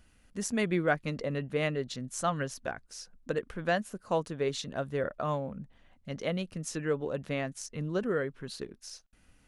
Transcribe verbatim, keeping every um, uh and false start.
This may be reckoned an advantage in some respects, but it prevents the cultivation of their own and any considerable advance in literary pursuits.